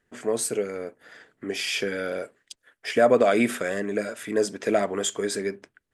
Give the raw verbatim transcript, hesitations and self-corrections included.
في مصر آه، مش آه، مش لعبة ضعيفة يعني، لا في ناس بتلعب وناس كويسة جدا.